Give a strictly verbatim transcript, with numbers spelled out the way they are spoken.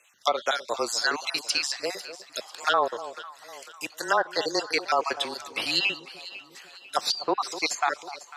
पर्दा बहुत जरूरी चीज है। अपनाओ। इतना कहने के बावजूद भी अफसोस के साथ